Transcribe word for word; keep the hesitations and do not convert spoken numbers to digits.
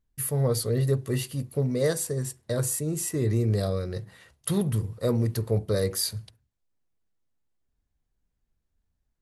informações depois que começa a se inserir nela, né? Tudo é muito complexo.